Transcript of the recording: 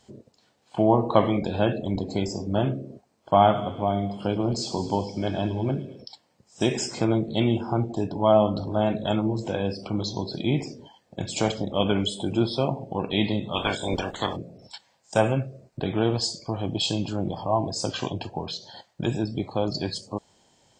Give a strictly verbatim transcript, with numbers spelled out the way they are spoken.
four. Covering the head in the case of men. five. Applying fragrance for both men and women. six. Killing any hunted wild land animals that is permissible to eat, instructing others to do so, or aiding others in their killing. seven. The gravest prohibition during ihram is sexual intercourse. This is because it's